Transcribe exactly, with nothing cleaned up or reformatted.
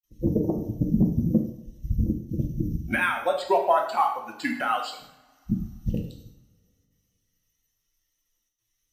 Now, let's go up on top of the two thousand.